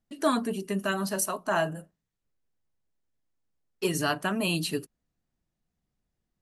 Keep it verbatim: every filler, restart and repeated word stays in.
tanto de tentar não ser assaltada. Exatamente.